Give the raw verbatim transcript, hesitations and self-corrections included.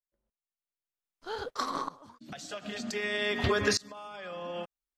I suck his dick with a smile.